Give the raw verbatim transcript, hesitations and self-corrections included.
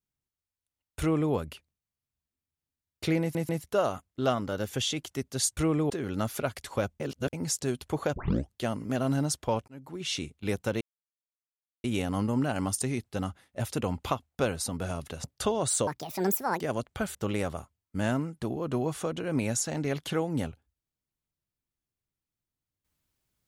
Prolog. Klinitnitda landade försiktigt det prologulna fraktskepp längst ut på skeppmokan medan hennes partner Guishi letade igenom de närmaste hytterna efter de papper som behövdes. Ta saker från de svaga var ett perfekt att leva, men då och då förde det med sig en del krångel.